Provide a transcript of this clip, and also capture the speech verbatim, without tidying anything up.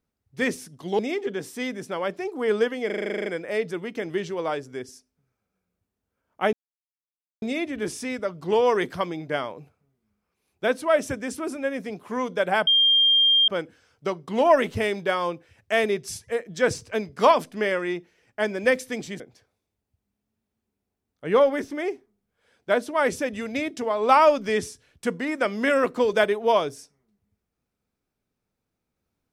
This glory. I need you to see this now. I think we're living in an age that we can visualize this. I need you to see the glory coming down. That's why I said this wasn't anything crude that happened. The glory came down and it's it just engulfed Mary, and the next thing she said. Are you all with me? That's why I said you need to allow this to be the miracle that it was.